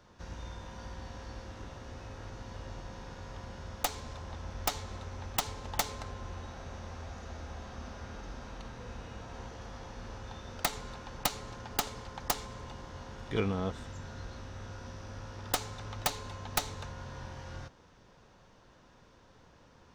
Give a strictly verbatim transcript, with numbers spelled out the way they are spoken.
Good enough.